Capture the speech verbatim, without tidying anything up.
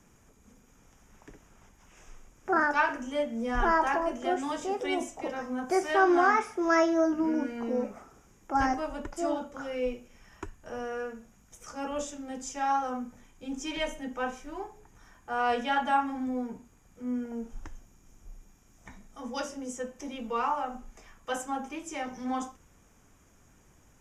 Пап, как для дня, папа, так и для ночи, в принципе, руку. Равноценно. Ты сама мою руку. Пап, такой вот теплый, э, с хорошим началом, интересный парфюм. Э, я дам ему э, восемьдесят три балла. Посмотрите, может...